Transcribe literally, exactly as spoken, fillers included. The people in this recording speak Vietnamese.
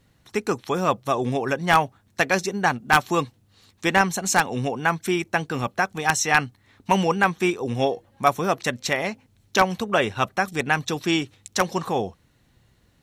tích cực phối hợp và ủng hộ lẫn nhau tại các diễn đàn đa phương. Việt Nam sẵn sàng ủng hộ Nam Phi tăng cường hợp tác với a sê an, mong muốn Nam Phi ủng hộ và phối hợp chặt chẽ trong thúc đẩy hợp tác Việt Nam châu Phi trong khuôn khổ